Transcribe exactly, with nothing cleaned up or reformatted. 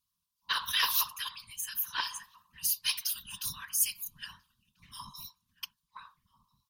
Après avoir terminé sa phrase, le spectre du troll s'écroula, mort.